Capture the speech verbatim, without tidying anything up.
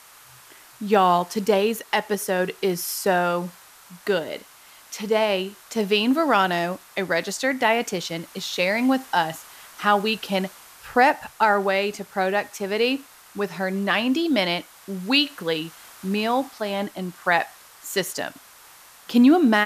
Y'all, today's episode is so good. Today, Tavine Verano, a registered dietitian, is sharing with us how we can prep our way to productivity with her ninety-minute weekly meal plan and prep system. Can you imagine